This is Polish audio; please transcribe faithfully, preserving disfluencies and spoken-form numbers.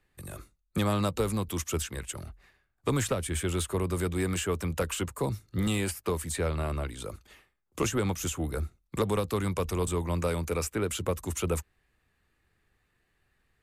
Niemal na pewno tuż przed śmiercią. Domyślacie się, że skoro dowiadujemy się o tym tak szybko, nie jest to oficjalna analiza. Prosiłem o przysługę. W laboratorium patolodzy oglądają teraz tyle przypadków przedawki.